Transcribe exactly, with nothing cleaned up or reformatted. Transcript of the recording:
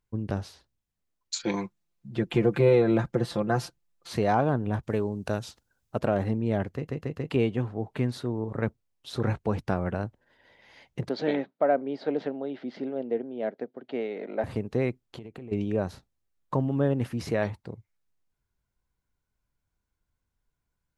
preguntas. Sí, Yo quiero que las personas se hagan las preguntas a través de mi arte, que ellos busquen su, re- su respuesta, ¿verdad? Entonces, para mí suele ser muy difícil vender mi arte porque la gente quiere que le digas, ¿cómo me beneficia esto?